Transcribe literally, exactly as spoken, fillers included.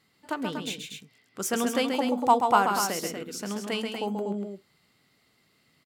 Exatamente. Você não, você tem, não tem como palpar o cérebro, você não tem como